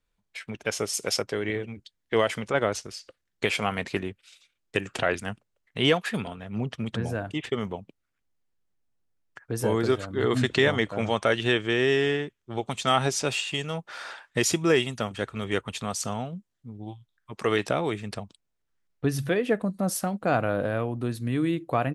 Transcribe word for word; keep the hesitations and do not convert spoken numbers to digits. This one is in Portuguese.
Acho muito essas, essa teoria, muito- eu acho muito legal esses questionamentos que ele, que ele traz, né? E é um filmão, né? Muito, muito Pois bom. é, Que filme bom. pois é, Pois eu, pois é, eu muito fiquei, bom, amigo, com cara. vontade de rever. Vou continuar assistindo esse Blade, então, já que eu não vi a continuação, vou aproveitar hoje, então. Pois veja a continuação, cara, é o dois mil e quarenta